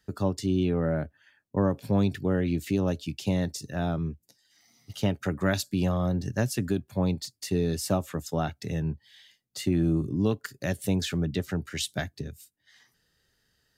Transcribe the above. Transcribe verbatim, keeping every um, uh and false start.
difficulty or a or a point where you feel like you can't um, you can't progress beyond, that's a good point to self-reflect and to look at things from a different perspective.